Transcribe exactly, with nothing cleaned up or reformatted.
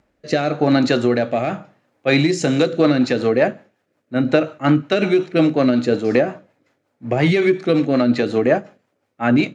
चार कोनांच्या जोड्या पहा. पहिली संगत कोनांच्या जोड्या, नंतर आंतर व्युत्क्रम कोनांच्या जोड्या, बाह्य व्युत्क्रम कोनांच्या जोड्या आणि